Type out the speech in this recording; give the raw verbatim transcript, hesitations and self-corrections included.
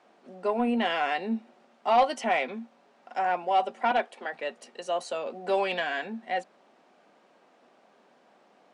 going on all the time, um, while the product market is also going on as